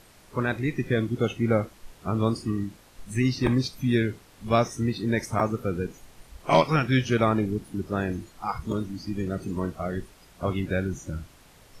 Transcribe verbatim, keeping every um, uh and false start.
von Athletik her ein guter Spieler. Ansonsten sehe ich hier nicht viel, was mich in Ekstase versetzt. Außer natürlich Jelani Woods mit seinen acht, neun Receiving nach den neun Targets. Aber gegen Dallas, ja.